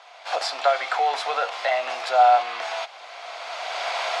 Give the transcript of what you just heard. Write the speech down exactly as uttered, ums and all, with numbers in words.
put some Dobie coils with it, and um,